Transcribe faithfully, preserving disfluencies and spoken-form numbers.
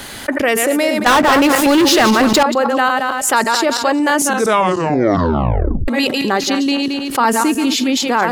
TRESemmé दाट आणि फुल शॅम्पूच्या बदला सातशे पन्नास ग्राम नाशिल्ली फासी किशमिश धाड.